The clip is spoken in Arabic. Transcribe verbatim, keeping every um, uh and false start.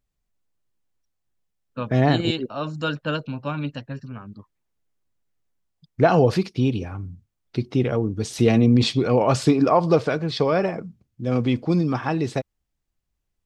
طب اه ايه قول. افضل ثلاث مطاعم انت اكلت من عندهم؟ لا هو في كتير يا عم، في كتير قوي، بس يعني مش هو اصل الافضل في اكل الشوارع لما بيكون المحل